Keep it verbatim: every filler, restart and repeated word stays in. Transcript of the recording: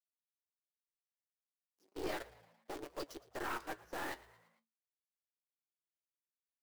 Сбер, он хочет трахаться.